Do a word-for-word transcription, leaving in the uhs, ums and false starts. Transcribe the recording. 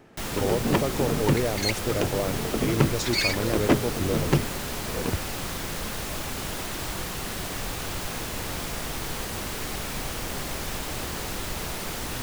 Gogortutako orea mozterakoan egin ikazu tamaina bereko pilotak.